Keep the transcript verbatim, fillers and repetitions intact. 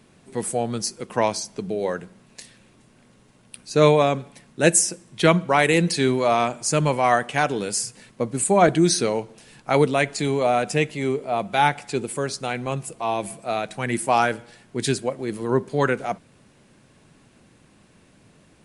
performance across the board. So um, let's jump right into uh, some of our catalysts. But before I do so, I would like to uh, take you uh, back to the first nine months of uh, twenty-five, which is what we've reported up.